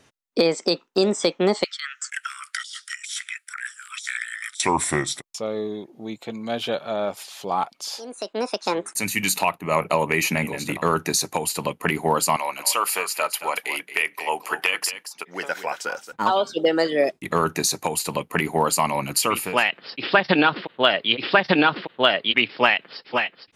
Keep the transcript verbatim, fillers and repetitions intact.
is insignificant. Surface. So we can measure Earth flat. Insignificant. Since you just talked about elevation angles, the Earth is supposed to look pretty horizontal on its surface. That's what a big globe predicts. With a flat Earth. How else would they measure it? The Earth is supposed to look pretty horizontal on its surface. Be flat. Be flat enough for flat. You be flat enough for flat. You be flat. Flat.